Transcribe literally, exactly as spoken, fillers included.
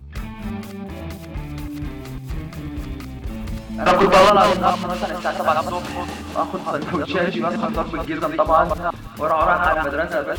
انا كنت والله الامر مثلا الساعه سبعة الصبح واخد سندوتشاتي واصحى ضرب الجزم طبعا واروح رايح على المدرسه. بس